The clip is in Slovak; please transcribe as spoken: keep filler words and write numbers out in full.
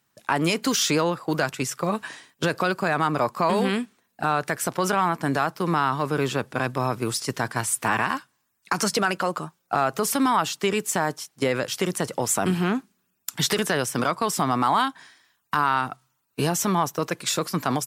a netušil, chudáčisko, že koľko ja mám rokov, mm-hmm. uh, tak sa pozrela na ten dátum a hovorí, že preboha, vy už ste taká stará. A to ste mali koľko? Uh, to som mala štyridsaťdeväť, štyridsaťosem. Mm-hmm. štyridsaťosem rokov som ma mala a ja som mala z toho taký šok, som tam